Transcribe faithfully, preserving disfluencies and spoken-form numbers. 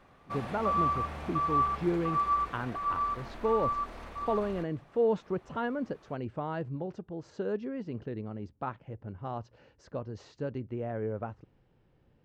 development of people during and after sport. Following an enforced retirement at twenty-five, multiple surgeries, including on his back, hip and heart, Scott has studied the area of athletics.